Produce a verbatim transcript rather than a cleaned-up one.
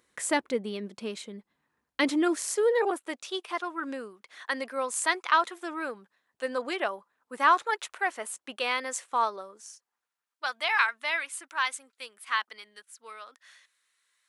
accepted the invitation, and no sooner was the tea kettle removed and the girls sent out of the room than the widow, without much preface, began as follows. Well, there are very surprising things happen in this world.